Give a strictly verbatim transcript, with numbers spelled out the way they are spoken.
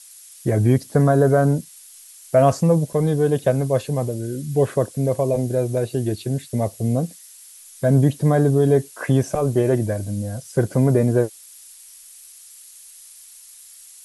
Ya büyük ihtimalle ben ben aslında bu konuyu böyle kendi başıma da böyle boş vaktimde falan biraz daha şey geçirmiştim aklımdan. Ben büyük ihtimalle böyle kıyısal bir yere giderdim ya. Sırtımı denize